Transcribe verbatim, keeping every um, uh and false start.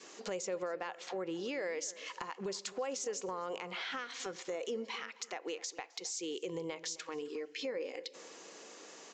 place over about forty years, uh, was twice as long and half of the impact that we expect to see in the next twenty-year period.